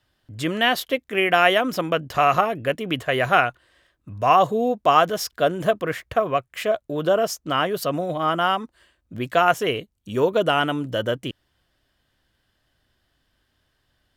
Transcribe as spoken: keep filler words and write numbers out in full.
Gymnastic क्रीडायां सम्बद्धाः गतिविधयः बाहूपादस्कन्धपृष्ठवक्षउदरस्नायुसमूहानां विकासे योगदानं ददति।